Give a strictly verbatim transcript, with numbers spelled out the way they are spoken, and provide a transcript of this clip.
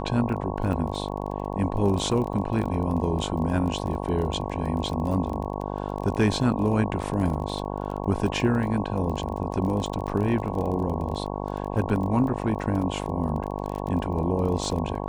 pretended repentance imposed so completely on those who managed the affairs of James in London that they sent Lloyd to France with the cheering intelligence that the most depraved of all rebels had been wonderfully transformed into a loyal subject